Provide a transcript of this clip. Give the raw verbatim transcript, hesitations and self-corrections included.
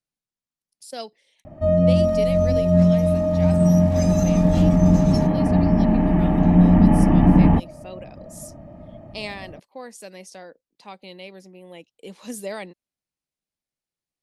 So, they didn't really realize that Jasmine was part of the family until they started looking around the home and saw family photos. And, of course, then they start talking to neighbors and being like, "It was there a